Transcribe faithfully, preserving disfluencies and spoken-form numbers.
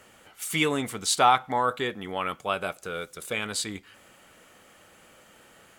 feeling for the stock market and you want to apply that to, to fantasy,